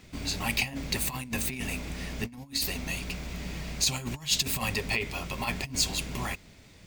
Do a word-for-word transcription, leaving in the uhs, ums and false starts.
and I can't define the feeling, the noise they make. So I rush to find a paper, but my pencils break.